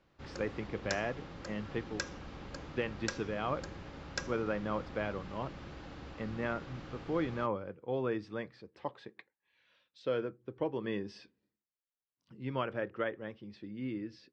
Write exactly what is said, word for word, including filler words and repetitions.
they think are bad, and people then disavow it, whether they know it's bad or not. And now, before you know it, all these links are toxic. So the, the problem is, you might have had great rankings for years,